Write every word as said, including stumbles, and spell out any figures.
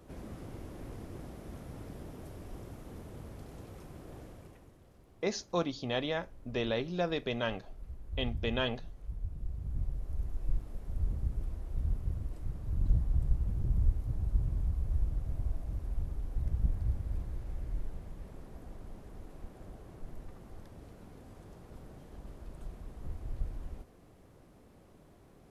Es originaria de la isla de Penang, en Penang,